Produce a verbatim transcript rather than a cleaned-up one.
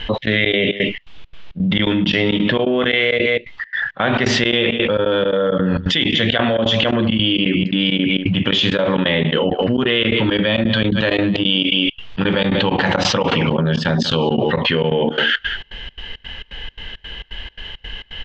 di un genitore, anche se eh, sì, cerchiamo, cerchiamo di, di, di precisarlo meglio. Oppure come evento intendi un evento catastrofico, nel senso proprio